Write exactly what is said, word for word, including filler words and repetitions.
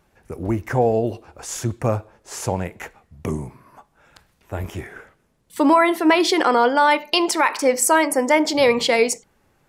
that we call a supersonic boom. Thank you. For more information on our live, interactive science and engineering shows,